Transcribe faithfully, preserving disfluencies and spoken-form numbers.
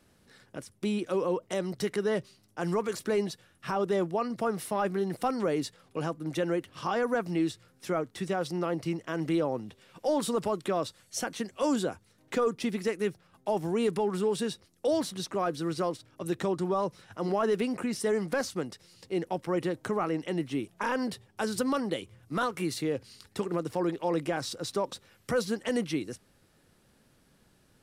That's B O O M ticker there. And Rob explains how their one point five million fundraise will help them generate higher revenues throughout two thousand nineteen and beyond. Also on the podcast, Sachin Oza, co-chief executive of Rehobold Resources, also describes the results of the Colter well and why they've increased their investment in operator Corallian Energy. And, as it's a Monday, Malky's here talking about the following oil and gas stocks. President Energy,